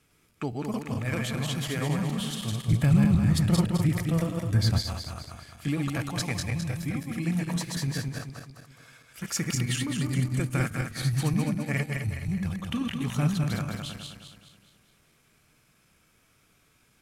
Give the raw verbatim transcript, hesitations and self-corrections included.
Το πρώτο μέρος ενός αφιερώματος ήταν ένα έστρο Βίκτορ Ντεσάλ, χίλια οκτακόσια ενενήντα δύο με χίλια εννιακόσια εξήντα επτά. Θα ξεκινήσουμε με την τετάρτη συμφωνία ενενήντα οκτώ του Ιωάννης Μπράμας.